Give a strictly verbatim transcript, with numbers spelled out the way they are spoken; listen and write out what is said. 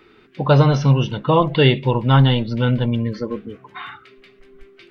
Pokazane są różne kąty i porównania ich względem innych zawodników.